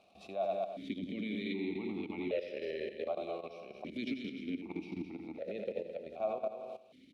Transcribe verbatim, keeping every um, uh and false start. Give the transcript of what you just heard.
Se compone de, bueno, de varios, eh, de varios procesos que tienen un enfrentamiento organizado